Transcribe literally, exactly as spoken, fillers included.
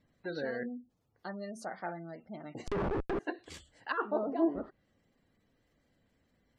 there. I'm gonna start having like panic. Ow!